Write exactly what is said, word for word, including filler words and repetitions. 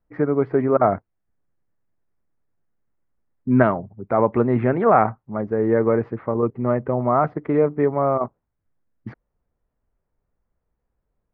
que você não gostou de lá? Não, eu tava planejando ir lá, mas aí agora você falou que não é tão massa, eu queria ver uma.